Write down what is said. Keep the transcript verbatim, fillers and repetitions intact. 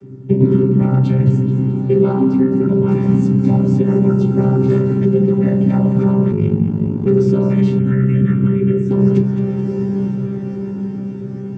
New projects, we long through for the lines, Sarah's project, and the Red California, with the Salvation Army and Labor Force.